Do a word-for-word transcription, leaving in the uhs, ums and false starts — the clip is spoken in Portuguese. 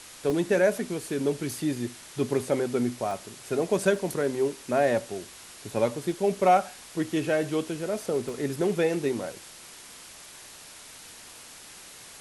Então não interessa que você não precise do processamento do M quatro. Você não consegue comprar o M um na Apple. Você só vai conseguir comprar porque já é de outra geração. Então eles não vendem mais.